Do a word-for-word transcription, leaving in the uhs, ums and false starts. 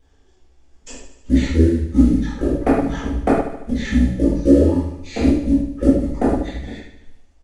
The small village population is served by five separate public houses.